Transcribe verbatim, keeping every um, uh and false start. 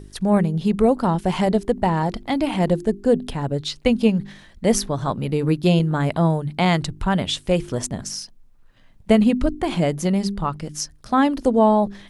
This morning he broke off a head of the bad and a head of the good cabbage, thinking, "This will help me to regain my own and to punish faithlessness." Then he put the heads in his pockets, climbed the wall,